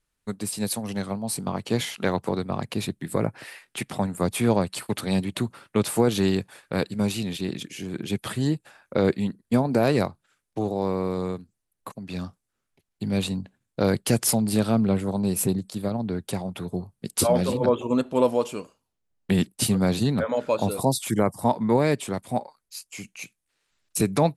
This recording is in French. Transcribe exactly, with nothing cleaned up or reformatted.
Notre destination, généralement, c'est Marrakech, l'aéroport de Marrakech, et puis voilà, tu prends une voiture euh, qui coûte rien du tout. L'autre fois, j'ai, euh, imagine, j'ai, je- j'ai pris euh, une Hyundai pour euh, combien? Imagine, euh, quatre cents dirhams la journée, c'est l'équivalent de quarante euros. Mais quarante euros t'imagines? la journée pour la voiture. Mais t'imagines? Vraiment pas En cher. France, tu la prends, bah ouais, tu la prends, tu, tu- c'est dans